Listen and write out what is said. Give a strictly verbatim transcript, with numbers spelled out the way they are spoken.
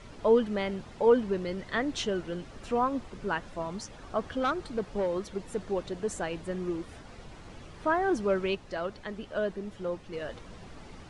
Old men, old women, and children thronged the platforms or clung to the poles which supported the sides and roof. Fires were raked out and the earthen floor cleared.